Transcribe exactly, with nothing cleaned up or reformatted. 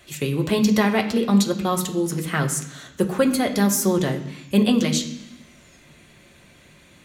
were painted directly onto the plaster walls of his house, the Quinta del Sordo, in English,